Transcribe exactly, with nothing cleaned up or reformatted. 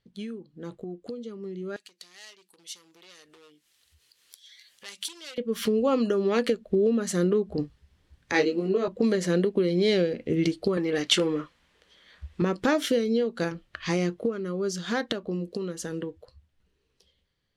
juu na kuukunja mwili wake tayari kumshambulia adui. Lakini alipofungua mdomo wake kuuma sanduku, aligundua kumbe sanduku lenyewe lilikuwa ni la chuma. Mapafu ya nyoka hayakuwa na uwezo hata kumkuna sanduku.